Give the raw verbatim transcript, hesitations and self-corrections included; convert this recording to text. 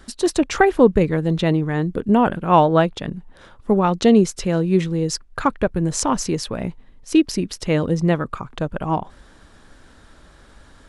was just a trifle bigger than Jenny Wren, but not at all like Jenny. For while Jenny's tail usually is cocked up in the sauciest way, Seep Seep's tail is never cocked up at all.